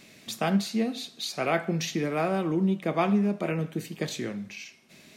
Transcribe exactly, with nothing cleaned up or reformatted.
Instàncies serà considerada l'única vàlida per a notificacions.